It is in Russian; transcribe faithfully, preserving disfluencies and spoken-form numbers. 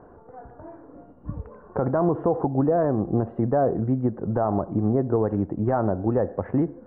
Когда мы с Софой гуляем, навсегда видит дама и мне говорит: Яна, гулять пошли?